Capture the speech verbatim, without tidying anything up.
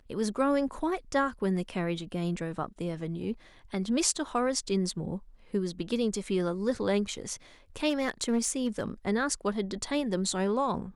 It was growing quite dark when the carriage again drove up the avenue, and Mister Horace Dinsmore, who was beginning to feel a little anxious, came out to receive them and ask what had detained them so long.